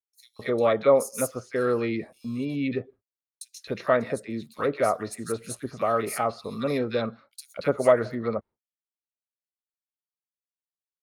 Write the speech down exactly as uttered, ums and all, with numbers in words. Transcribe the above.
Okay, well, I don't necessarily need to try and hit these breakout receivers just because I already have so many of them. I took a wide receiver in the